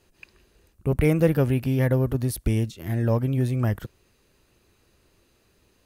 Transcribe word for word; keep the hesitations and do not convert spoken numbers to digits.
To obtain the recovery key, head over to this page and log in using Microsoft.